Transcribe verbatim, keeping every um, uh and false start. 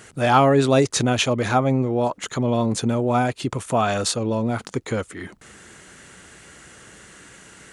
The hour is late, and I shall be having the watch come along to know why I keep a fire so long after the curfew.